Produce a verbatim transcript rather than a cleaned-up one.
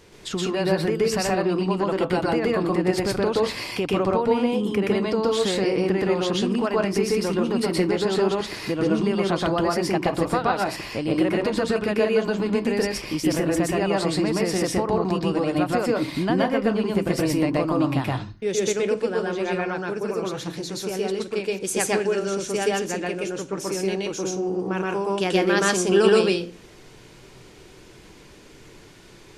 Subidas del salario mínimo de lo que plantea el comité de expertos, que propone incrementos eh, entre los mil cuarenta y seis y los mil ochenta y dos euros de los dos mil euros actuales en catorce pagas. El incremento se aplicaría en dos mil veintitrés y se revisaría a los seis meses por motivo de la inflación. Nada que cambie, vicepresidenta económica. Yo espero que podamos llegar a un acuerdo con los agentes sociales, porque ese acuerdo social será el que nos proporcione pues, un marco que además englobe